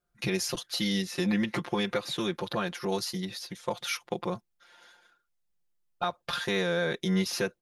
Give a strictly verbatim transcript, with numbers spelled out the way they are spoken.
qu'elle est sortie. C'est limite le premier perso et pourtant elle est toujours aussi, si forte, je comprends pas. Après, euh, Initiate